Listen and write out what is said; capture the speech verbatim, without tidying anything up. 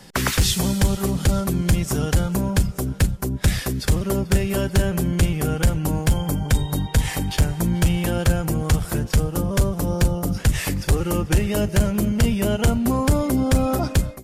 چشمامو رو هم میذارم و تو رو به یادم میارم و کم میارم آخه تو رو تو رو به یادم میارم و